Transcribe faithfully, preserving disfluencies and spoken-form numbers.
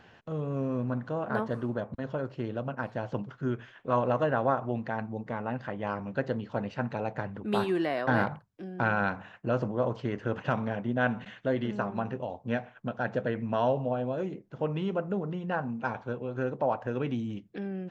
เออมันก็อาจเนาะจะดูแบบไม่ค่อยโอเคแล้วมันอาจจะสมมติคือเราเราก็เดาว่าวงการวงการร้านขายยามันก็จะมีคอนเนคชันกันละกันถูกปะมีอยู่แล้วอ่าแหละอืมอ่าแล้วสมมติว่าโอเคเธอไปทำงานที่นั่นแล้วอยู่อืดีสามวันเธออมอกเนี้ยมันอาจจะไปเมาส์มอยว่าเอ้ยคนนี้มันนู่นนี่นั่นอ่าเธอเออเธอก็ประวัติเธอก็ไม่ดี อืม